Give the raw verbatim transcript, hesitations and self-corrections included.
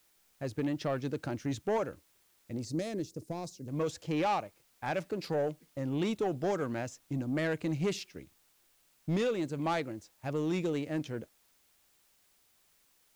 has been in charge of the country's border. And he's managed to foster the most chaotic, out of control, and lethal border mess in American history. Millions of migrants have illegally entered